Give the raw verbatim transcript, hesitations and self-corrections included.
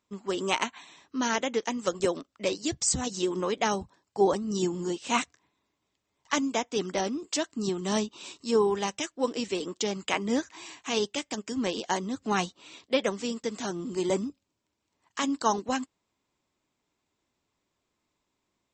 quỵ ngã mà đã được anh vận dụng để giúp xoa dịu nỗi đau của nhiều người khác. Anh đã tìm đến rất nhiều nơi, dù là các quân y viện trên cả nước hay các căn cứ Mỹ ở nước ngoài, để động viên tinh thần người lính. Anh còn quan